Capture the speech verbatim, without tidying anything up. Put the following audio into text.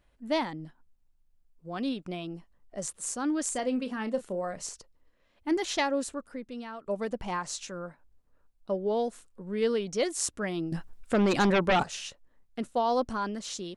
Then, one evening, as the sun was setting behind the forest, and the shadows were creeping out over the pasture, a wolf really did spring from the underbrush and fall upon the sheep